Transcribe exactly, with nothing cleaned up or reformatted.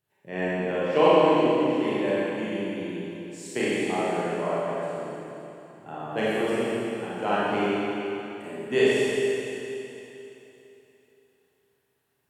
And uh, Sean really appreciate that giving me space out there to broadcast for you. Uh, thanks for listening. I'm John Cady, and this